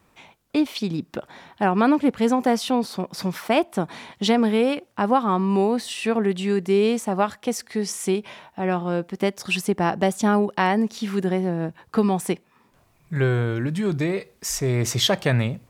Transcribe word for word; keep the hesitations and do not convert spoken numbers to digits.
et Philippe. Alors maintenant que les présentations sont, sont faites, j'aimerais avoir un mot sur le duo D, savoir qu'est-ce que c'est. Alors euh, peut-être, je ne sais pas, Bastien ou Anne, qui voudrait euh, commencer ? Le, le duo D, c'est, c'est chaque année.